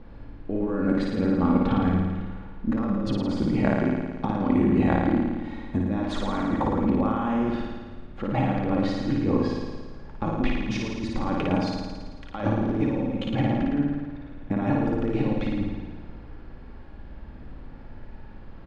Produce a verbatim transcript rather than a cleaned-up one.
over an extended amount of time. God doesn't want us to be happy. I want you to be happy. And that's why I'm recording live from Happy Life Studios. I hope you enjoy these podcasts. I hope they will make you happier, and I hope that they help you